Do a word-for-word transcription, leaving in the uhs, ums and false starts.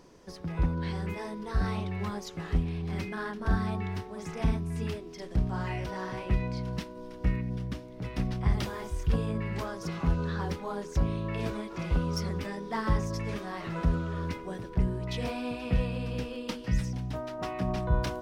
was warm and the night was right, and my mind was dancing to the firelight, and my skin was hot. I was in a daze, and the last thing I heard were the blue jays.